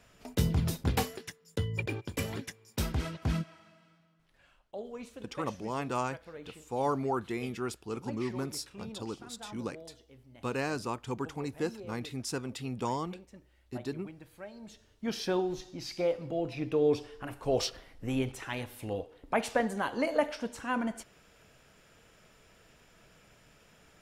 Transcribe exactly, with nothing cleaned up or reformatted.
Always for the to turn a blind eye to far more dangerous political movements until it was too late. But as October twenty-fifth, nineteen seventeen dawned, it didn't. Your window frames, your sills, your skirting boards, your doors, and of course, the entire floor. By spending that little extra time and attention